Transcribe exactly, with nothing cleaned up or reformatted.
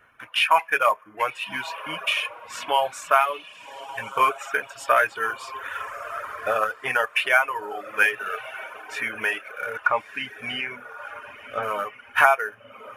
We chop it up. We want to use each small sound in both synthesizers uh, in our piano roll later to make a complete new uh, pattern.